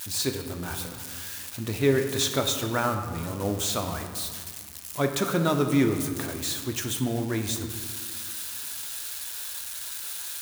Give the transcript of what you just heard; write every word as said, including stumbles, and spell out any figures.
consider the matter, and to hear it discussed around me on all sides, I took another view of the case, which was more reasonable.